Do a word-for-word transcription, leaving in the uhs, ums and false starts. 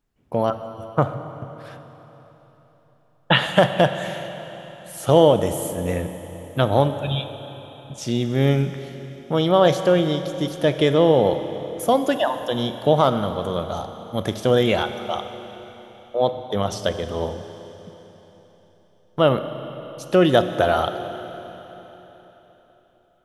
こんは。そうですね。なんか本当に自分、もう今まで一人で生きてきたけど、その時は本当にご飯のこととか、もう適当でいいやとか思ってましたけど、まあ、一人だったら、